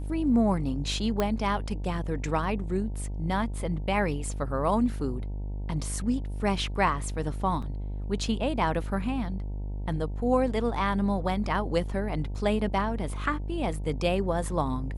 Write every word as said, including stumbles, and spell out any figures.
Every morning she went out to gather dried roots, nuts, and berries for her own food, and sweet fresh grass for the fawn, which he ate out of her hand. And the poor little animal went out with her and played about as happy as the day was long.